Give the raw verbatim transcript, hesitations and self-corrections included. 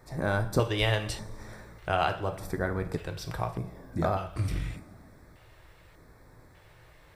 uh, till the end. Uh, I'd love to figure out a way to get them some coffee. Yeah. Uh,